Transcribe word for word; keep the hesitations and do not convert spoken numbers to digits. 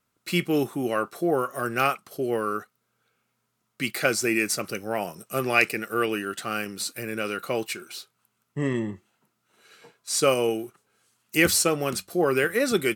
people who are poor are not poor because they did something wrong, unlike in earlier times and in other cultures. Hmm. So if someone's poor, there is a good